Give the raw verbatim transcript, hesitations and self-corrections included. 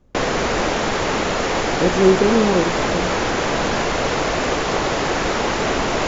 один день на русском.